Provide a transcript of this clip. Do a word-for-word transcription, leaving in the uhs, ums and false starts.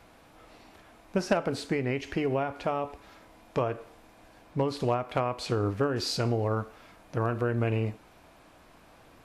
This happens to be an H P laptop, but most laptops are very similar. There aren't very many